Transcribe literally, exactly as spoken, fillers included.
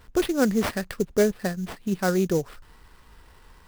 Putting on his hat with both hands, he hurried off.